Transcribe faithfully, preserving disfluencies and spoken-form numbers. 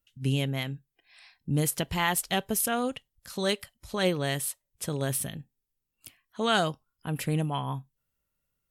V M M. Missed a past episode? Click playlist to listen. Hello, I'm Trina Mall.